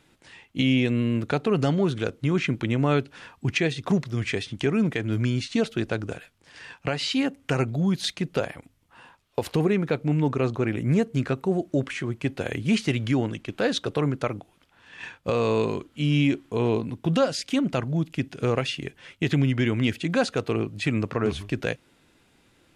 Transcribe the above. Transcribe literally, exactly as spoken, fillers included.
и которые, на мой взгляд, не очень понимают участники, крупные участники рынка, министерства и так далее. Россия торгует с Китаем. В то время, как мы много раз говорили, нет никакого общего Китая. Есть регионы Китая, с которыми торгуют. И куда, с кем торгует Россия? Если мы не берем нефть и газ, которые сильно направляются uh-huh. в Китай.